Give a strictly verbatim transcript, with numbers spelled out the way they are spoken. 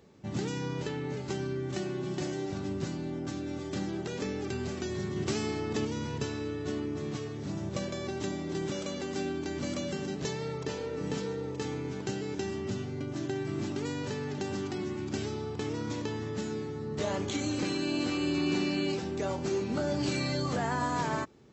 Dan kini kau pun menghilang.